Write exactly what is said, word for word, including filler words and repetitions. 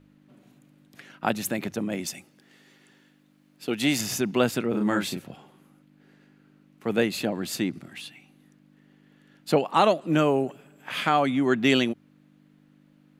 I just think it's amazing. So Jesus said, blessed are the merciful, for they shall receive mercy. So I don't know how you are dealing